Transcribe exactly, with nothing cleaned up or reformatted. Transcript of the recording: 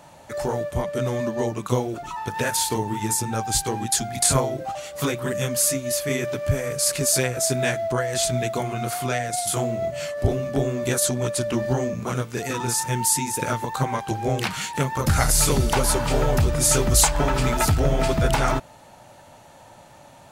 The crow pumping on the road to gold, but that story is another story to be told. Flagrant M Cs feared the past, kiss ass and act brash, and they gone in the flash. Zoom, boom, boom, guess who entered the room? One of the illest M Cs to ever come out the womb. Young Picasso wasn't born with a silver spoon, he was born with a knowledge.